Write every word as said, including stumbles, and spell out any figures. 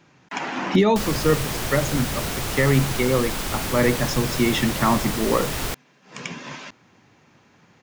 He also served as president of the Kerry Gaelic Athletic Association County Board.